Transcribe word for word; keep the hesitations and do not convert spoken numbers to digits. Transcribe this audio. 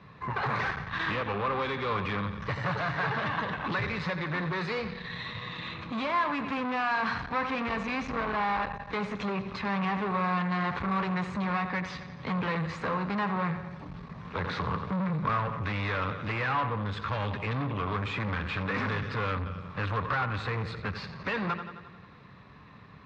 Yeah, but what a way to go, Jim. Ladies, have you been busy? Yeah, we've been uh, working as usual, uh, basically touring everywhere and uh, promoting this new record in blue. So we've been everywhere. Excellent. Mm-hmm. Well, the uh, the album is called In Blue, as she mentioned, and it, uh, as we're proud to say, it's, it's been